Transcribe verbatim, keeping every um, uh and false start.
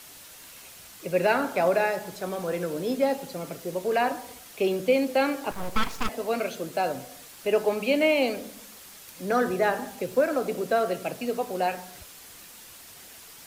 Es verdad que ahora escuchamos a Moreno Bonilla, escuchamos al Partido Popular, que intentan apuntarse a estos buenos resultados. Pero conviene no olvidar que fueron los diputados del Partido Popular